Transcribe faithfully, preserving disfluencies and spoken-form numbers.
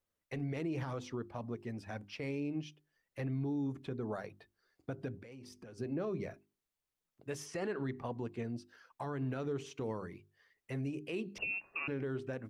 and many House Republicans have changed and moved to the right, but the base doesn't know yet. The Senate Republicans are another story, and the eighteen senators that